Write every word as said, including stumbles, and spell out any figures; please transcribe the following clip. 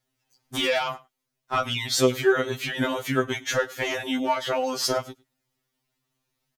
Yeah. I mean, so if you're, if you're, you know, if you're a big Trek fan and you watch all this stuff,